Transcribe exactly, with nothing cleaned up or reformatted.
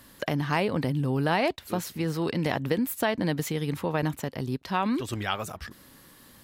Ein High und ein Lowlight, was wir so in der Adventszeit, in der bisherigen Vorweihnachtszeit erlebt haben. So zum Jahresabschluss.